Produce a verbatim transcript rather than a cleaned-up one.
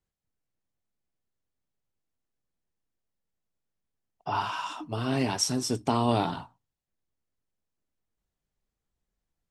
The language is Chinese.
啊，妈呀，三十刀啊！